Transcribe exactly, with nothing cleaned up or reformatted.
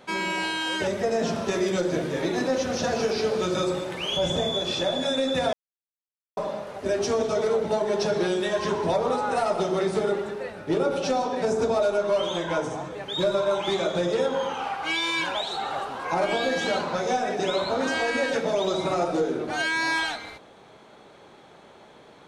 Tenkene šutevino tirtevine dešimt šešios šimtosios pasiektas šiandien ryte. Trečiojo dagarų plaukiančio vilniečių Povilas Strazdo, kuris yra šio festivalio rekordininkas. Vieną lentyną. Taigi, ar pavyks jam pagerinti, ar pavyks laimėti Povilui Strazdui?